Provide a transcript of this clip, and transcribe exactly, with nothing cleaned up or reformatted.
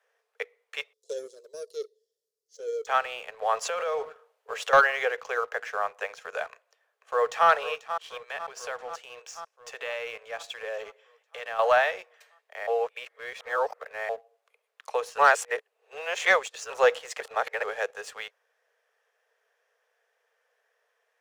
players on the market, so Ohtani and Juan Soto, we're starting to get a clearer picture on things for them. For Ohtani, he met with several teams today and yesterday in L A, and close to the last it seems like he's not going to go ahead this week.